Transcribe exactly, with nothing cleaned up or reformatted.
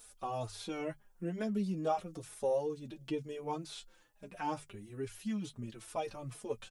Ah, sir, remember ye not of the fall ye did give me once, and after ye refused me to fight on foot?